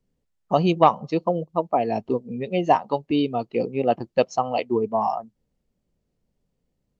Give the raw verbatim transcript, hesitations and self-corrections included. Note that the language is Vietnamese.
có hy vọng chứ không không phải là thuộc những cái dạng công ty mà kiểu như là thực tập xong lại đuổi bỏ.